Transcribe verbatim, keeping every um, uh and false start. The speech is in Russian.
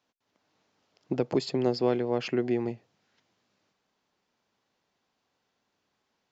допустим назвали ваш любимый